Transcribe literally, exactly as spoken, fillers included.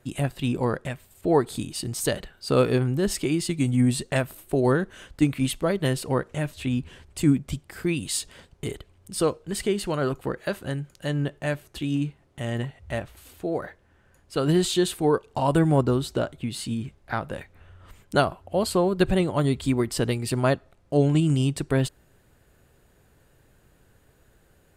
the F three or F four keys instead. So in this case, you can use F four to increase brightness or F three to decrease it. So in this case, you want to look for F N and F three and F four. So this is just for other models that you see out there. Now, also, depending on your keyboard settings, you might only need to press